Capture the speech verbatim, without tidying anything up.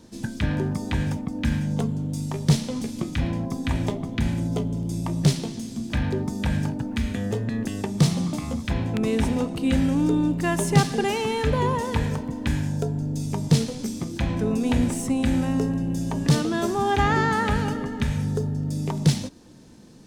Mesmo que nunca se aprenda, tu me ensina a namorar.